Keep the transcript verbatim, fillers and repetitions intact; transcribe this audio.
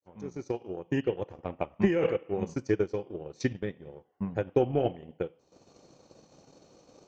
就是说我第一个我坦荡荡，第二个我是觉得说我心里面有很多莫名的